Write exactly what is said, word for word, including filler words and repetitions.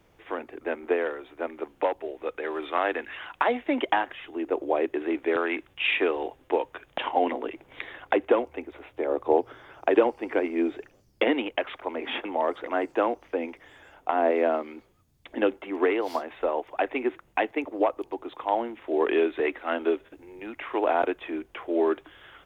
different than theirs, than the bubble that they reside in. I think actually that White is a very chill book tonally. I don't think it's hysterical. I don't think I use any exclamation marks, and I don't think I, um, you know, derail myself. I think it's. I think what the book is calling for is a kind of neutral attitude toward